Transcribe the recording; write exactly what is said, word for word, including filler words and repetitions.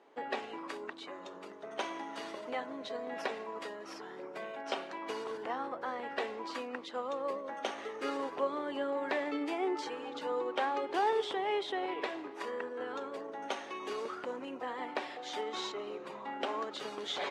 酿成醋的酸也解不了爱恨情仇。如果有人念起抽刀断水，水任自流。如何明白是谁默默承受？